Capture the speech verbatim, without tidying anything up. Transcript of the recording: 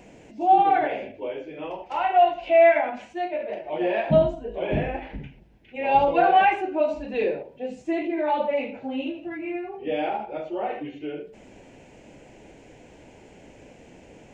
Boring. Place, you know? I don't care. I'm sick of it. Oh, yeah? Close the door. Oh, yeah? You know, also, what am I supposed to do? Just sit here all day and clean for you? Yeah, that's right. You should.